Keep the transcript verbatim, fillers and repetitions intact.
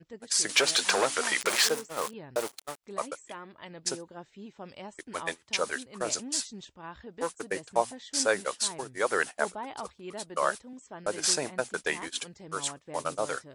I suggested telepathy, but he said no. That it was not Gleichsam eine Biografie vom ersten Auftauchen in der englischen Sprache bis zu dessen Verschwinden schreiben, wobei auch jeder Bedeutungswandel durch ein Zitat untermauert werden sollte.